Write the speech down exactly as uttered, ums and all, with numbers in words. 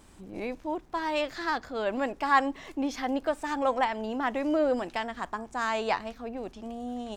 พูดไปค่ะเขินเหมือนกันดิฉันนี่ก็สร้างโรงแรมนี้มาด้วยมือเหมือนกันนะคะตั้งใจอยากให้เขาอยู่ที่นี่